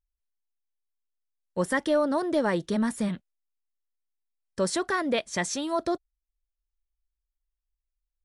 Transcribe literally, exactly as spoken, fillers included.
お酒を飲んではいけません。図書館で写真を撮って